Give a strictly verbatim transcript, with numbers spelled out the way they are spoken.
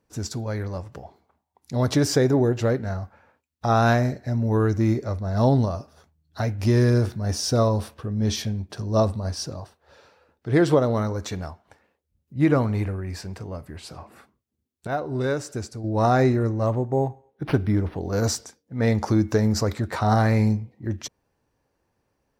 as to why you're lovable. I want you to say the words right now. I am worthy of my own love. I give myself permission to love myself. But here's what I want to let you know. You don't need a reason to love yourself. That list as to why you're lovable, it's a beautiful list. It may include things like you're kind, you're